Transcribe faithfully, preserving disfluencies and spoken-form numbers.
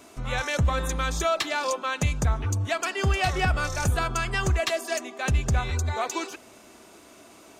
Yeah, me konti man show bia o manika. Yeah, mani we bia man kasa manya ude de se nika nika.